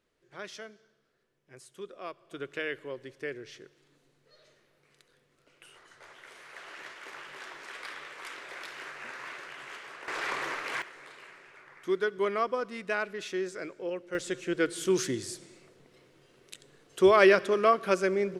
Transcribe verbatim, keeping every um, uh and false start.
passion and stood up to the clerical dictatorship. To the Gonabadi dervishes and all persecuted Sufis, to Ayatollah Kazemine